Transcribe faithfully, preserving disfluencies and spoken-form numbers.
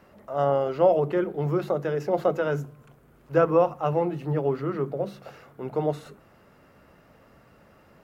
un genre auquel on veut s'intéresser. On s'intéresse d'abord avant de venir au jeu, je pense. On ne commence